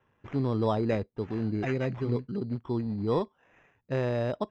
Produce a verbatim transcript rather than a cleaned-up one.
Tu non lo hai letto, quindi hai ragione, lo dico io. Ehm, ho